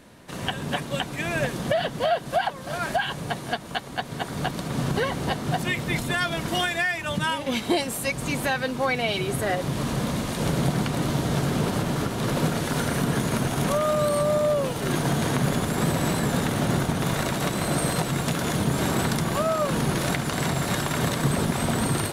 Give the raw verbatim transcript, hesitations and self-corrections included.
That looked good. All right. sixty-seven point eight on that one. sixty-seven point eight, he said.